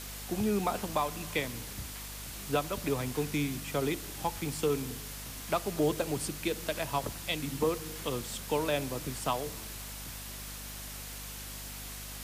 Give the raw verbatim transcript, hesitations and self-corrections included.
cũng như mã thông báo đi kèm. Giám đốc điều hành công ty Charlotte Hawkinson đã công bố tại một sự kiện tại Đại học Edinburgh ở Scotland vào thứ Sáu.